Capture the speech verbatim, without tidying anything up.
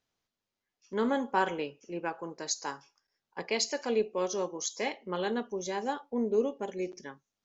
No me'n parli —li va contestar—, aquesta que li poso a vostè me l'han apujada un duro per litre.